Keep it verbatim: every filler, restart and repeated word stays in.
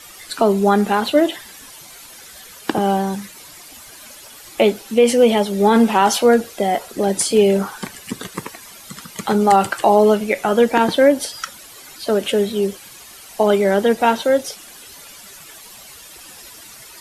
It's called one password. Uh, it basically has one password that lets you unlock all of your other passwords. So it shows you all your other passwords.